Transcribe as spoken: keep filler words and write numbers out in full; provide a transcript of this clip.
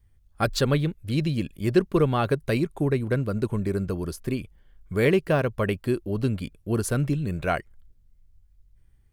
அச்சமயம் வீதியில் எதிர்ப்புறமாகத் தயிர்க் கூடையுடன் வந்து கொண்டிருந்த ஒரு ஸ்திரீ வேளைக்காரப் படைக்கு ஒதுங்கி ஒரு சந்தில் நின்றாள்.